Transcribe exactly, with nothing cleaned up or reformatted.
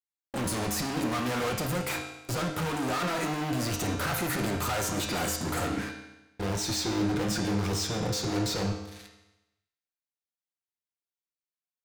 Und so ziehen immer mehr Leute weg. Sankt PaulianerInnen, die sich den Kaffee für den Preis nicht leisten können. Da hat sich so eine ganze Generation auch so langsam